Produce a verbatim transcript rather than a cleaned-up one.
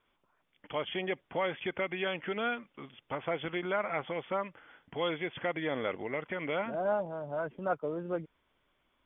Toshkentga poyezd ketadigan kuni passajirlar asosan poyezdga chiqadiganlar bo'lar ekanda. Ha, ha, ha, shunaqa o'zbek